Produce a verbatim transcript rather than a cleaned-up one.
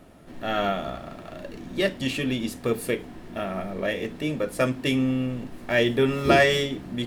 uh, yet usually is perfect uh like I think but something I don't like